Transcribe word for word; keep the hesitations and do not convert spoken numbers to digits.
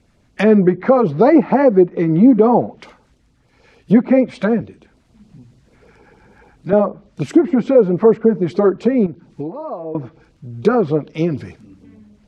And because they have it and you don't, you can't stand it. Now, the scripture says in First Corinthians thirteen, love doesn't envy.